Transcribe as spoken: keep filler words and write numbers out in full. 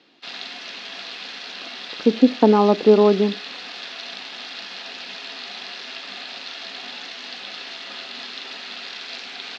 включить канал о природе.